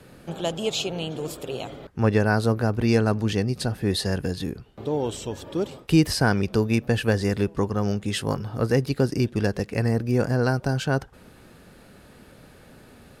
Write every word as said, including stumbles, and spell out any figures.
Clădiri și în industrie. Magyarázza Gabriela Buzenica főszervező. Két számítógépes vezérlőprogramunk is van. Az egyik az épületek energiaellátását,